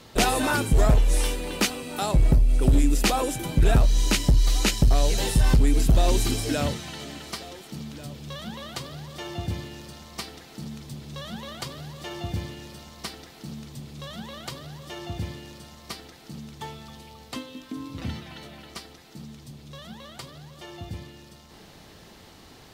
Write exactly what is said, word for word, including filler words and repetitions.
All my bros, oh, cause we was supposed to blow. Oh, we was supposed to blow.